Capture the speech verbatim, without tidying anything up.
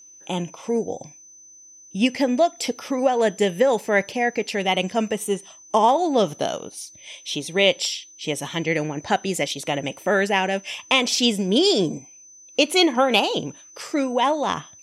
and cruel. You can look to Cruella de Vil for a caricature that encompasses all of those. She's rich, she has one hundred and one puppies that she's got to make furs out of, and she's mean. It's in her name, Cruella.